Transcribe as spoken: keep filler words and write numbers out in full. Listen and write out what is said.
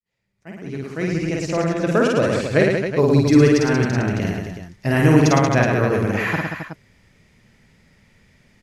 Frankly, you're crazy to get started in the first place, right? But we do it time and time again. And I know we talked about it earlier, but how,